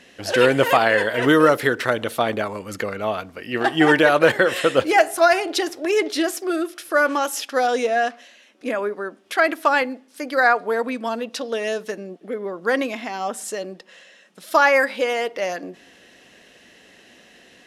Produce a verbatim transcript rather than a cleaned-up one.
It was during the fire, and we were up here trying to find out what was going on, but you were you were down there for the... Yeah, so I had just, we had just moved from Australia. You know, we were trying to find, figure out where we wanted to live, and we were renting a house, and the fire hit, and